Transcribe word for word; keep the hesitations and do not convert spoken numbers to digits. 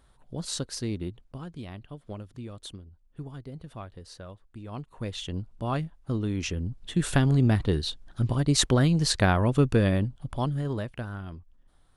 was succeeded by the aunt of one of the yachtsmen, who identified herself beyond question by allusion to family matters and by displaying the scar of a burn upon her left arm.